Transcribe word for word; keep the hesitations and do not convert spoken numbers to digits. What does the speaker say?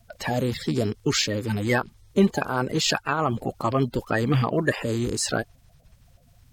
taariikhiyan u sheeganaya inta aan isha caalamku qaban duqaymaha u dhaxeeya Israa'iil